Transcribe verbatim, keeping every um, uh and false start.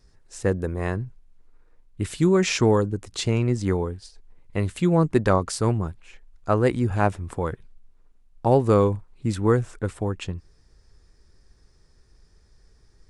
said the man. "If you are sure that the chain is yours, and if you want the dog so much, I'll let you have him for it, although he's worth a fortune."